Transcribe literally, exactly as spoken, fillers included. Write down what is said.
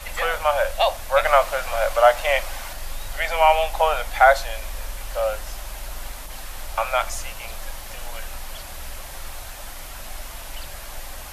It clears my head. Oh. Working out clears my head, but I can't. The reason why I won't call it a passion is because I'm not seeking